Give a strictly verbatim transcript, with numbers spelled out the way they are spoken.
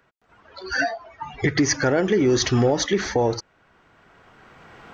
It is currently used mostly for